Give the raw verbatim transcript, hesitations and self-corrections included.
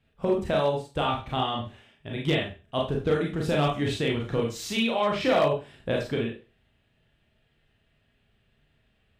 hotels dot com. And again, up to thirty percent off your stay with code C R Show. That's good.